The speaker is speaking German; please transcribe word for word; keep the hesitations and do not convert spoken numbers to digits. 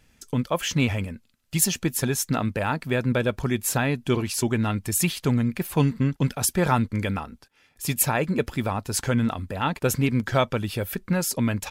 und auf Schnee hängen. Diese Spezialisten am Berg werden bei der Polizei durch sogenannte Sichtungen gefunden und Aspiranten genannt. Sie zeigen ihr privates Können am Berg, das neben körperlicher Fitness und mentaler